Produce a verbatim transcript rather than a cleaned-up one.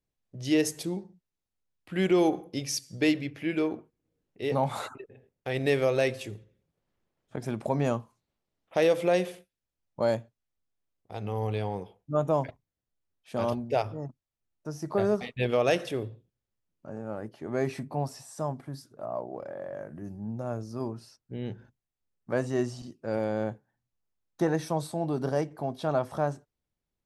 D S deux, Pluto X Baby Pluto et Non, I Never Liked You. je crois que c'est le premier, hein. High of Life? Ouais. Ah non, Léandre. Non, attends. Je suis un. Atlanta. Attends, c'est quoi les I autres? Never Liked You. Allez, avec- bah, je suis con, c'est ça en plus. Ah ouais, le Nasos. Hmm. Vas-y, vas-y. Euh, quelle chanson de Drake contient la phrase